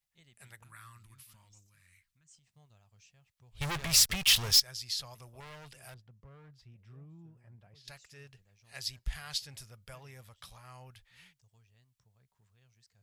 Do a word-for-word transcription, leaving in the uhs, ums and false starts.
and the ground would fall away. He would be speechless as he saw the world, as the birds he drew and dissected, as he passed into the belly of a cloud.